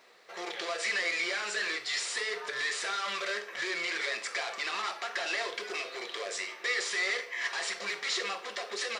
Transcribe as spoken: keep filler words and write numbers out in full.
Courtoisie na ilianza le dix-sept décembre deux mille vingt-quatre. Ina maana paka leo tuko mu Courtoisie. P C R asikulipishe makuta kusema